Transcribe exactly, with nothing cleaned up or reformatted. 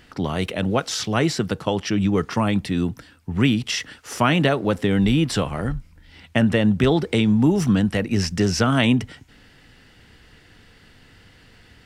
like and what slice of the culture you are trying to reach, find out what their needs are, and then build a movement that is designed